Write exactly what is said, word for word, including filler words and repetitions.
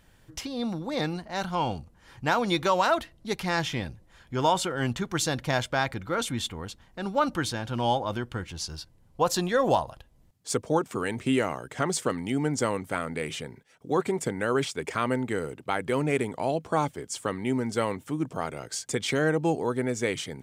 Team win at home. Now when you go out, you cash in. You'll also earn two percent cash back at grocery stores and one percent on all other purchases. What's in your wallet? Support for N P R comes from Newman's Own Foundation, working to nourish the common good by donating all profits from Newman's Own food products to charitable organizations